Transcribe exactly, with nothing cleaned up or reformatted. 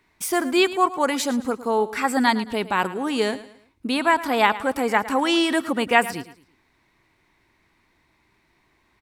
सोरदि कर्प'रेसनफोरखौ खाजोनानिफ्राय बारग'होयो, बे बाथ्राया फोथायजाथावै रोखोमै गाज्रि!